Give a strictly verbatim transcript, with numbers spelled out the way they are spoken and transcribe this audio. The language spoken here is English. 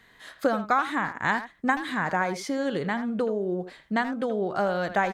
เฟืองก็หานั่งหารายชื่อหรือนั่งดูนั่งดูเอ่อราย